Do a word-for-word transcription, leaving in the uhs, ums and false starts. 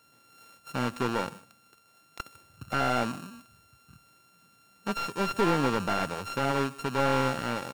Thank you, Lord. Um, let's, let's get into the Bible, shall we, today? Uh,